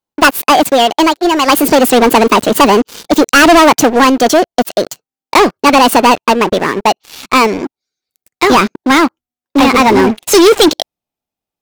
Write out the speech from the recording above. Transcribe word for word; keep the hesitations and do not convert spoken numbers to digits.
That's, uh, it's weird. And like, you know, my license plate is three one seven five three seven. If you add it all up to one digit, it's eight. Oh, now that I said that, I might be wrong. But, um, oh, yeah. Wow. Yeah, I, I don't know. So you think